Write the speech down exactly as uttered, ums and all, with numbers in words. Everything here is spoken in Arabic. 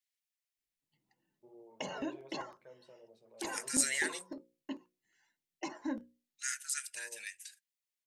وتيجي مثلا كام سنة مثلا أو لا يعني؟ لا اعتزل في الثلاثينات.